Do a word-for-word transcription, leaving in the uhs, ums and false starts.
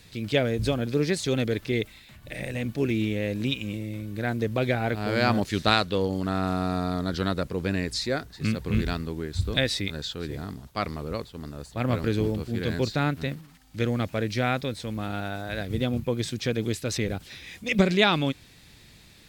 in chiave zona retrocessione perché eh, l'Empoli è lì in grande bagarre. Avevamo con... fiutato una, una giornata pro Venezia, si sta mm-hmm. profilando questo. Eh sì, adesso vediamo. Sì. Parma però insomma è Parma ha preso un punto, un punto importante. Mm. Verona ha pareggiato, insomma, dai, vediamo un po' che succede questa sera. Ne parliamo.